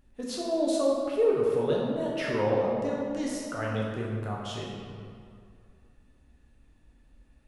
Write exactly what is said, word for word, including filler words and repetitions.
It's all so beautiful and natural until this kind of thing comes in.